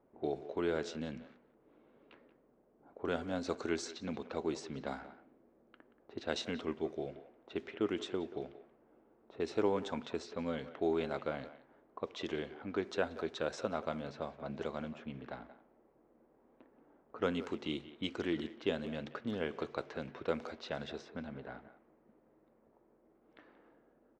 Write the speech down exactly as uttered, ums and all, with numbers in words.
고려하지는 고려하면서 글을 쓰지는 못하고 있습니다. 제 자신을 돌보고 제 필요를 채우고 제 새로운 정체성을 보호해 나갈 껍질을 한 글자 한 글자 써나가면서 만들어가는 중입니다. 그러니 부디 이 글을 읽지 않으면 큰일 날 것 같은 부담 갖지 않으셨으면 합니다.